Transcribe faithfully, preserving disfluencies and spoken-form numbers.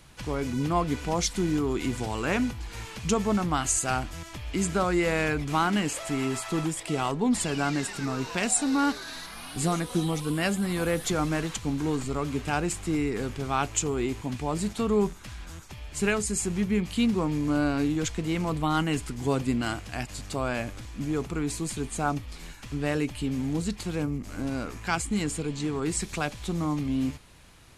kojeg mnogi poštuju i vole, Joe Bonamassa izdao je dvanaesti studijski album sa jedanaest novih pesama. Za one koji možda ne znaju, reč je o američkom blues rock gitaristi, pevaču i kompozitoru. Sreo se sa B B Kingom još kad je imao dvanaest godina. Eto, to je bio prvi susret sa velikim muzičarem. Kasnije je sarađivao i sa Claptonom i